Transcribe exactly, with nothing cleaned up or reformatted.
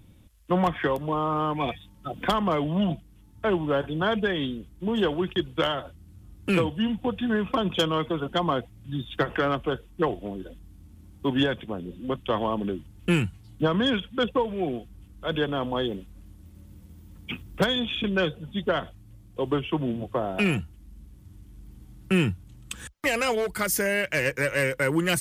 no ma show ma kama wu e wu the na day mu ya wicked da so be putting in function no cause kama this kakana first yo ho ya to be at man but ho amle mm ya me best of mu ade na amaye pensioners tika obeso mu fa mm mm ya na wo ka se eh eh wunya